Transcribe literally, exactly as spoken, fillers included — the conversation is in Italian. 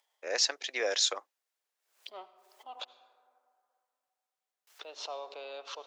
è sempre diverso. Ah, ok. Pensavo che fosse